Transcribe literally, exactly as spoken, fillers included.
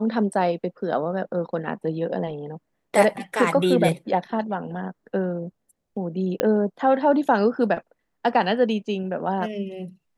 ต้องทำใจไปเผื่อว่าแบบเออคนอาจจะเยอะอะไรอย่างเงี้ยเนาะแต่แต่อากาคือก็คือแบบศดีเลยอย่าคาดหวังมากเออโหดีเออเท่าเท่าที่ฟังก็คือแบบอากาศน่าจะดีจริงแบบว่าอืม